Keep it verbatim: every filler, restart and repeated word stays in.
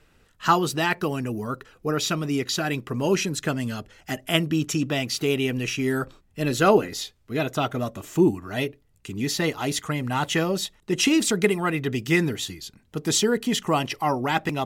How is that going to work? What are some of the exciting promotions coming up at N B T Bank Stadium this year? And as always, we got to talk about the food, right? Can you say ice cream nachos? The Chiefs are getting ready to begin their season, but the Syracuse Crunch are wrapping up